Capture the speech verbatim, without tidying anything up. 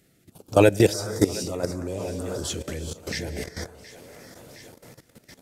Dans l'adversité, dans la douleur, l'avenir ne se plaise jamais.